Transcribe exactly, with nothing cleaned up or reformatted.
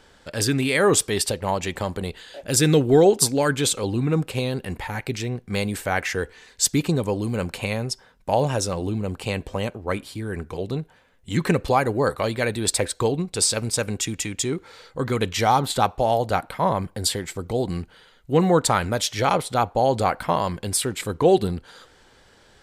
as in the aerospace technology company, as in the world's largest aluminum can and packaging manufacturer. Speaking of aluminum cans, Ball has an aluminum can plant right here in Golden. You can apply to work. All you got to do is text Golden to seven seven two two two or go to jobs dot ball dot com and search for Golden. One more time, that's jobs dot ball dot com and search for Golden.